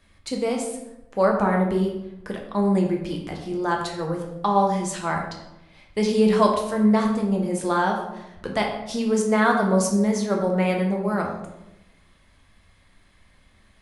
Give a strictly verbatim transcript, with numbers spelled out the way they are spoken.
To this, poor Barnaby could only repeat that he loved her with all his heart, that he had hoped for nothing in his love, but that he was now the most miserable man in the world.